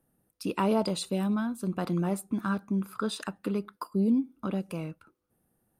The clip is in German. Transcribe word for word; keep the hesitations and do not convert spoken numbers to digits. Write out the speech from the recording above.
Die Eier der Schwärme sind bei den meisten Arten frisch abgelegt grün oder gelb.